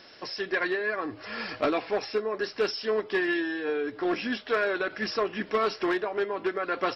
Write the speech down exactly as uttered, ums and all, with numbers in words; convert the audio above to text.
C'est derrière. Alors forcément des stations qui, euh, qui ont juste la puissance du poste ont énormément de mal à passer.